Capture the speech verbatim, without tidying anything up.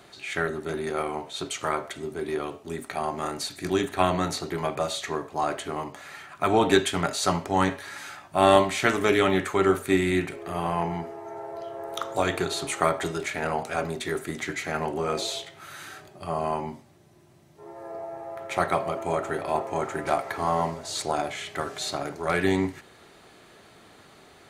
share the video, subscribe to the video, leave comments. If you leave comments, I'll do my best to reply to them. I will get to them at some point. Um, share the video on your Twitter feed. Um, like it, subscribe to the channel, add me to your featured channel list. Um, check out my poetry at all poetry dot com slash darkside writing.